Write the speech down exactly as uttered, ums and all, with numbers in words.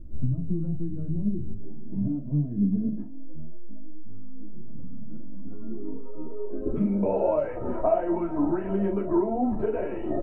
Not to rattle your nails. That's one way to do it. Boy, I was really in the groove today.